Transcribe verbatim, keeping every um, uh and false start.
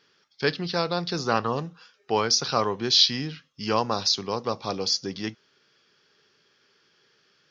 فکر می‌کردند که زنان باعث خرابی شیر یا محصولات و پلاسیدگی